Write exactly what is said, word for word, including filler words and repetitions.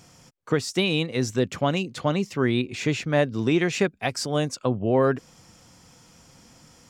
Christine is the twenty twenty-three SHSMD Leadership Excellence Award